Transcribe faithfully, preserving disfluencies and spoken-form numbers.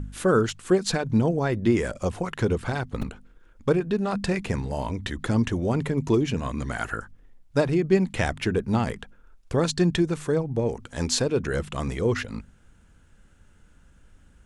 First, Fritz had no idea of what could have happened, but it did not take him long to come to one conclusion on the matter, that he had been captured at night, thrust into the frail boat, and set adrift on the ocean.